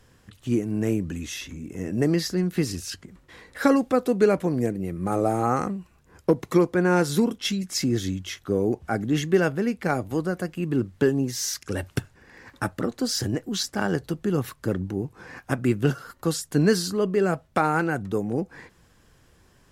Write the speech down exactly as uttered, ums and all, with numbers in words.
ti nejbližší, nemyslím fyzicky. Chalupa to byla poměrně malá, obklopená zurčící říčkou a když byla veliká voda, tak jí byl plný sklep. A proto se neustále topilo v krbu, aby vlhkost nezlobila pána domu,